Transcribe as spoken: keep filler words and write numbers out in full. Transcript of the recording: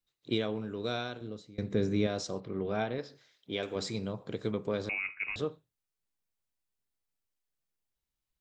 ir a un lugar, los siguientes días a otros lugares y algo así, ¿no? ¿Crees que me puede hacer eso?